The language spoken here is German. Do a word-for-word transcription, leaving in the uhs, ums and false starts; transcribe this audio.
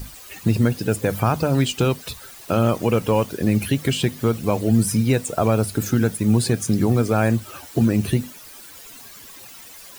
nicht möchte, dass der Vater irgendwie stirbt äh, oder dort in den Krieg geschickt wird, warum sie jetzt aber das Gefühl hat, sie muss jetzt ein Junge sein, um in den Krieg